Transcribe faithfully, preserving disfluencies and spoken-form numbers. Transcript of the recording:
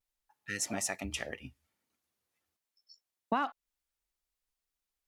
as my second charity. Wow.